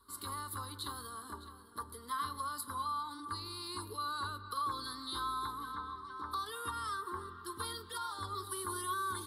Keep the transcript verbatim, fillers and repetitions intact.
Scared for each other, but the night was warm. We were bold and young. All around, the wind blows. We would only